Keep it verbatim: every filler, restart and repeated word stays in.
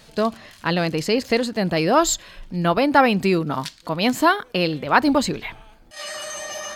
al noventa y seis, cero setenta y dos, noventa veintiuno. Comienza el debate imposible.